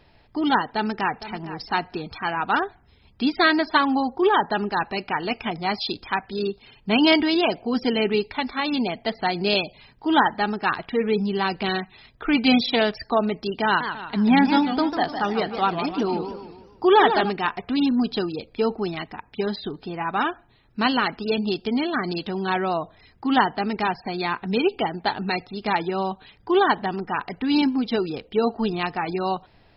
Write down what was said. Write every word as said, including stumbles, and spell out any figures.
ကုလသမဂ္ဂထံကိုစတင်ထားတာပါ။ဒီစာနှစ်စောင်ကိုကုလသမဂ္ဂဘက်ကလက်ခံရရှိထားပြီးနိုင်ငံတွေရဲ့ကိုယ်စားလှယ်တွေခန့်ထားရေးနဲ့သက်ဆိုင်တဲ့ကုလသမဂ္ဂအထွေထွေညီလာခံ Credentials Committee ကအမြန်ဆုံးသုံးသပ်ဆောင်ရွက်သွားမယ်လို့ကုလသမဂ္ဂအတွင်းရေးမှူးချုပ်ရဲ့ပြောခွင့်ရကပြောဆိုခဲ့တာပါ။မတ်လတရက်နေ့တနင်္လာနေ့တုန်းကတော့ကုလသမဂ္ဂဆိုင်ရာအမေရိကန်သံအမတ်ကြီးကရောကုလသမဂ္ဂအတွင်းရေးမှူးချုပ်ရဲ့ပြောခွင့်ရကရော